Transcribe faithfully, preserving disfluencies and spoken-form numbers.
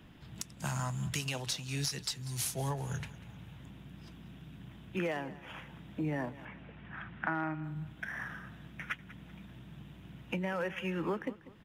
um, being able to use it to move forward. Yes, yes. Um, you know, if you look at